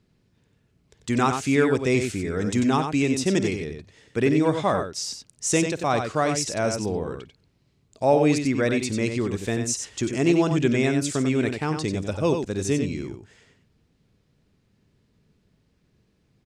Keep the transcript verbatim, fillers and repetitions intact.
Do not fear what they fear, and do not be intimidated, but in your hearts sanctify Christ as Lord. Always be ready to make your defense to anyone who demands from you an accounting of the hope that is in you,